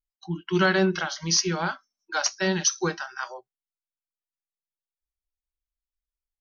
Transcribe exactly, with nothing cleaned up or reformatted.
Kulturaren transmisioa gazteen eskuetan dago.